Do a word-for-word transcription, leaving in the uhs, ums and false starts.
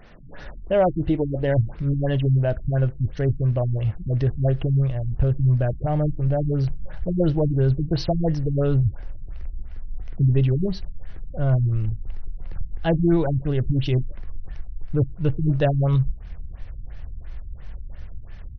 There are some people out there managing that kind of frustration by, by disliking and posting bad comments, and that is, that is what it is. But besides those individuals, um, I do actually appreciate the, the things down